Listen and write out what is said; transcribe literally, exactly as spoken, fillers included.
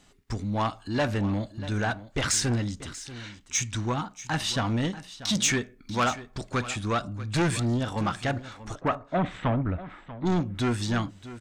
pour moi l'avènement de la personnalité. Tu dois affirmer qui tu es. Voilà pourquoi tu dois devenir remarquable, pourquoi ensemble on devient